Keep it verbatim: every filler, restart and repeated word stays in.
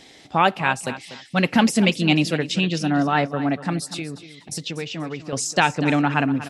podcast, like when it comes to making any sort of changes in our life, or when it comes to a situation where we feel stuck and we don't know how to move